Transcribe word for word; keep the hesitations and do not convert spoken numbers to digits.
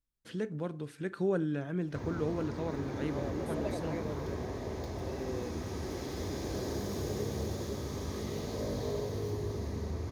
فليك برضه، فليك هو اللي عامل ده كله، هو اللي طور اللعيبه اه بس وطور انا نفسهم. بصراحه برضو آه،